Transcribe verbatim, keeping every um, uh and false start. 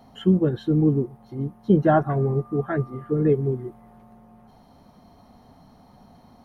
书本式目录及进加长文库汉籍分类目录。